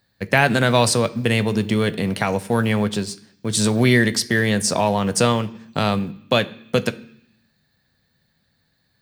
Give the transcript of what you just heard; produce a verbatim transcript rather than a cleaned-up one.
like that. And then I've also been able to do it in California, which is which is a weird experience all on its own. Um, but but the